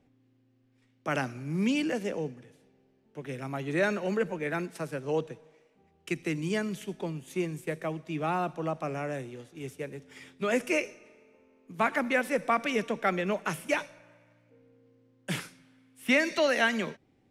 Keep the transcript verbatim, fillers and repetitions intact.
para miles de hombres, porque la mayoría eran hombres porque eran sacerdotes, que tenían su conciencia cautivada por la palabra de Dios y decían esto. No es que va a cambiarse el papa y esto cambia, no, hacía cientos de años